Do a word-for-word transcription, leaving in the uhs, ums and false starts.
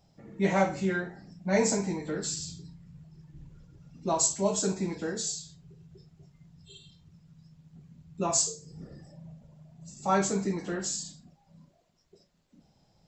you have here nine centimeters plus twelve centimeters plus five centimeters